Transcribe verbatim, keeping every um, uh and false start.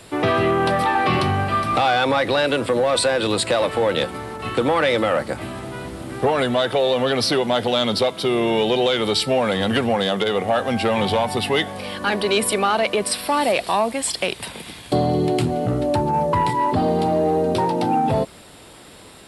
Hi, I'm Mike Landon from Los Angeles, California. Good morning, America. Good morning, Michael, and we're going to see what Michael Landon's up to a little later this morning. And good morning, I'm David Hartman. Joan is off this week. I'm Denise Yamada. It's Friday, August eighth.